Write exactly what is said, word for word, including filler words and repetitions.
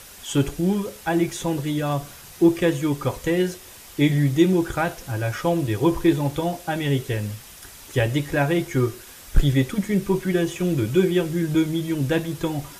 se trouve Alexandria Ocasio-Cortez, élue démocrate à la Chambre des représentants américaine, qui a déclaré que priver toute une population de deux virgule deux millions d'habitants